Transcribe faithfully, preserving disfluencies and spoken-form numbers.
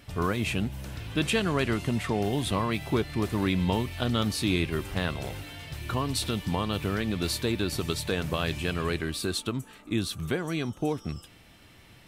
operation, the generator controls are equipped with a remote annunciator panel. Constant monitoring of the status of a standby generator system is very important.